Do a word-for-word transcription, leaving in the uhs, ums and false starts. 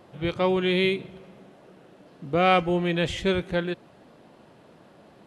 بقوله: باب من الشرك